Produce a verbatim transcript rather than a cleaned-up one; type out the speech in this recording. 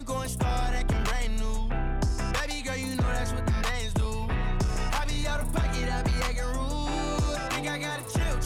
Going start acting brand new. Baby girl, you know that's what the bands do. I be out of pocket, I be acting rude. Think I gotta chill.